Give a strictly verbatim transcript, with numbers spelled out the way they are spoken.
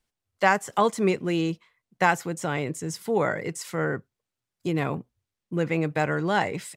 that's ultimately, that's what science is for. It's for, you know, living a better life.